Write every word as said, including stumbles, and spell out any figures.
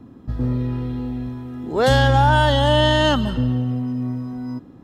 where I am.